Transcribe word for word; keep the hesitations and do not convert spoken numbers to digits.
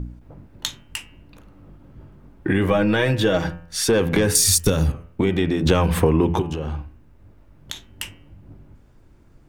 River Niger sef get sister wey dey dey jam for Lokoja.